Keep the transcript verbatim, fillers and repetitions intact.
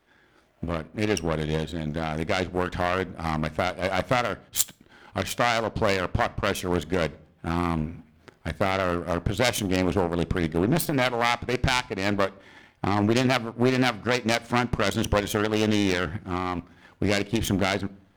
But it is what it is, and uh, the guys worked hard. Um, I thought I, I thought our st our style of play, our puck pressure was good. Um, I thought our, our possession game was overly pretty good. We missed the net a lot, but they pack it in. But um, we didn't have we didn't have great net front presence. But it's early in the year. Um, we got to keep some guys